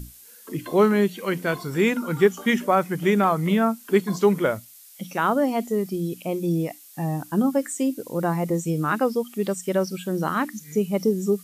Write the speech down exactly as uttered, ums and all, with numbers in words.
Ich freue mich, euch da zu sehen. Und jetzt viel Spaß mit Lena und mir. Licht ins Dunkle. Ich glaube, hätte die Ellie äh, Anorexie oder hätte sie Magersucht, wie das jeder so schön sagt, sie hätte so